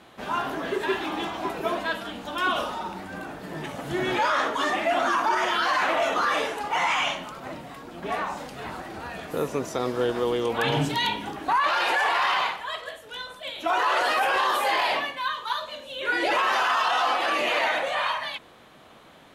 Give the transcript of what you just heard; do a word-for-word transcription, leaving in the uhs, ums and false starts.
Doesn't sound very believable. Douglas Wilson! Douglas Wilson! You're not welcome here! You're not welcome here!